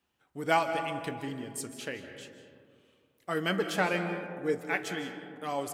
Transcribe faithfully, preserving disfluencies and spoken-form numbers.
without the inconvenience of change. I remember chatting with, actually, I was